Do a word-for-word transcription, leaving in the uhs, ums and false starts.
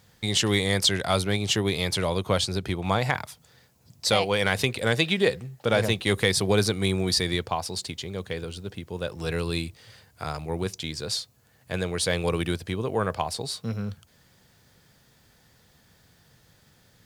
making sure we answered. I was making sure we answered all the questions that people might have. So, okay. and I think, and I think you did, but okay. I think, okay, so what does it mean when we say the apostles' teaching? Okay, those are the people that literally um, were with Jesus. And then we're saying, what do we do with the people that weren't apostles? Mm-hmm.